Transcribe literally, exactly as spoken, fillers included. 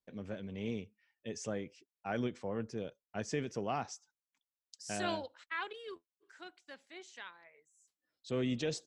get my vitamin A. It's like, I look forward to it. I save it to last. So uh, how do you cook the fish eyes? So you just,